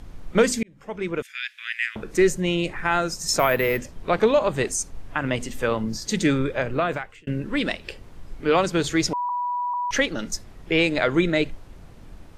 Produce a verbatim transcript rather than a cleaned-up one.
Most of you probably would have heard by now, but Disney has decided, like a lot of its animated films, to do a live-action remake. Mulan's most recent treatment being a remake